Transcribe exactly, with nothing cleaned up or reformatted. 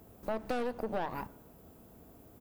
ด็อกเตอร์ที่กูบอกอะ